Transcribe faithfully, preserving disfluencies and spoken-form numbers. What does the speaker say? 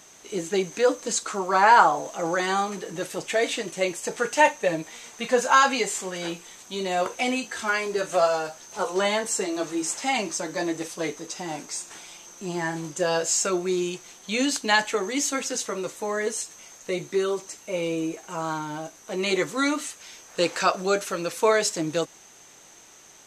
is they built this corral around the filtration tanks to protect them, because obviously, you know, any kind of a, a lancing of these tanks are going to deflate the tanks. And uh, so we used natural resources from the forest. They built a, uh, a native roof. They cut wood from the forest and built